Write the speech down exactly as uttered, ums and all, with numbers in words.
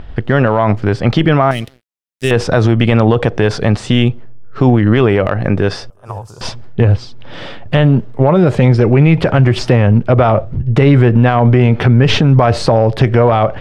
Like, you're in the wrong for this. And keep in mind this as we begin to look at this and see who we really are in this and all this. Yes. And one of the things that we need to understand about David now being commissioned by Saul to go out